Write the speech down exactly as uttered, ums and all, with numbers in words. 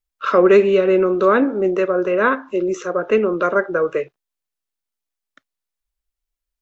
Jauregiaren ondoan, mendebaldera, eliza baten hondarrak daude.